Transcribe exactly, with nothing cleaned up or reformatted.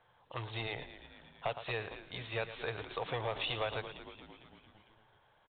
Und sie hat sie, sie hat es auf jeden Fall viel weiter